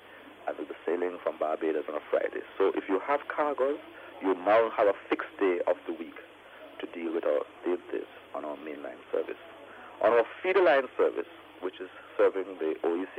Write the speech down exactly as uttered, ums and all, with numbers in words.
and we'll be sailing from Barbados on a Friday. So if you have cargoes, you now have a fixed day of the week to deal with our deal this on our mainline service. On our feeder line service, which is serving the O E C